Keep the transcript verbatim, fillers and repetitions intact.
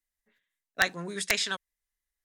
like when we were stationed